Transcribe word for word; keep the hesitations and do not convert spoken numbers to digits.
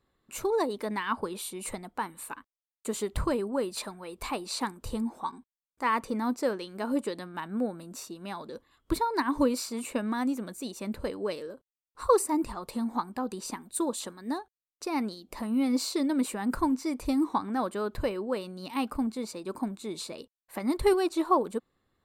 出了一个拿回实权的办法，就是退位成为太上天皇。大家听到这里应该会觉得蛮莫名其妙的，不是要拿回实权吗？你怎么自己先退位了？后三条天皇到底想做什么呢？既然你藤原氏那么喜欢控制天皇，那我就退位，你爱控制谁就控制谁，反正退位之后我就